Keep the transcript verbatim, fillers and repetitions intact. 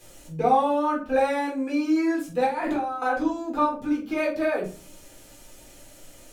Don't plan meals that are too complicated.